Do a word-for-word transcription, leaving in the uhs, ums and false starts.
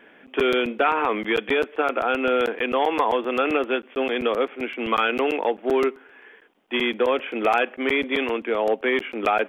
Da haben wir derzeit eine enorme Auseinandersetzung in der öffentlichen Meinung, obwohl die deutschen Leitmedien und die europäischen Leitmedien